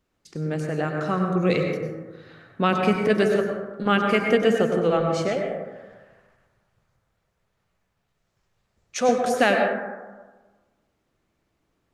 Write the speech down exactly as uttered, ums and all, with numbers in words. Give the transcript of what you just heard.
İşte mesela kanguru eti. Markette de sat- markette de satılan bir şey. Çok sert.